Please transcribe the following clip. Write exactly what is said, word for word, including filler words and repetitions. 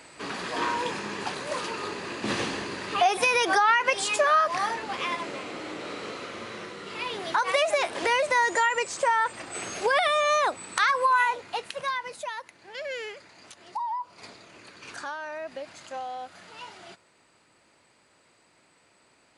Is it a garbage truck? Oh, there's the, there's the garbage truck. Woo! I won. It's the garbage truck. Mm-hmm. Garbage truck.